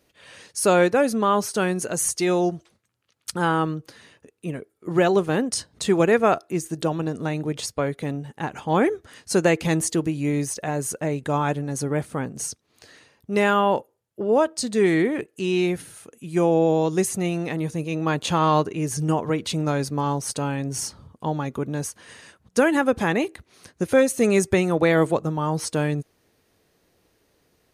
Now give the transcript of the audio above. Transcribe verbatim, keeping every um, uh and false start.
So those milestones are still, um, you know, relevant to whatever is the dominant language spoken at home, so they can still be used as a guide and as a reference. Now, what to do if you're listening and you're thinking, my child is not reaching those milestones? Oh my goodness. Don't have a panic. The first thing is being aware of what the milestones